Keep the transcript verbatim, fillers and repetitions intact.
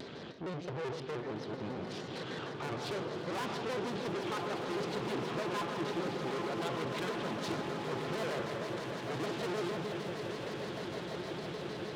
Leads the Holy Spirit is within us. Um, so the last four weeks of this podcast for us to do is break up this list with another journey to prepare. Yesterday,